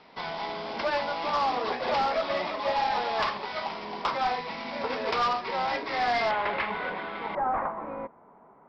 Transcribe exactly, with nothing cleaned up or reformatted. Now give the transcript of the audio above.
When the ball is coming again, gotta keep it off again.